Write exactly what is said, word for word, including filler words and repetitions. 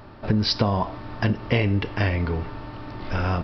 in the start and end angle. Uh,